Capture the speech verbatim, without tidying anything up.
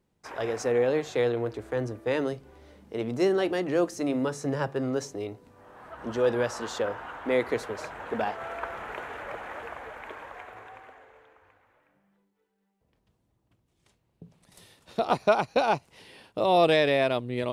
Like I said earlier, share them with your friends and family. And if you didn't like my jokes, then you must not have been listening. Enjoy the rest of the show. Merry Christmas. Goodbye. Oh, that Adam, you know.